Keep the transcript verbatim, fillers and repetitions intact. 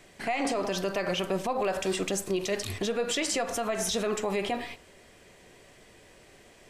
chęcią też do tego, żeby w ogóle w czymś uczestniczyć, żeby przyjść i obcować z żywym człowiekiem.